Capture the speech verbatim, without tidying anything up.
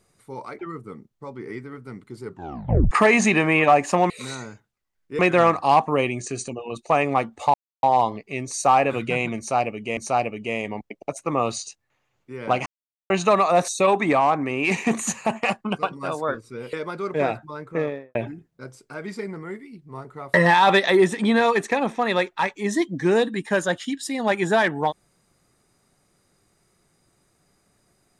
For either of them, probably either of them, because they're crazy to me. Like someone no. yeah. made their own operating system and was playing like Pong inside of a game, inside of a game, inside of a game. I'm like, that's the most. Yeah. Like I just don't know. That's so beyond me. It's not gonna work. Yeah, my daughter plays yeah. Minecraft. Yeah. That's. Have you seen the movie Minecraft? I have it. Is you know? It's kind of funny. Like, I is it good? Because I keep seeing like, is it ironic?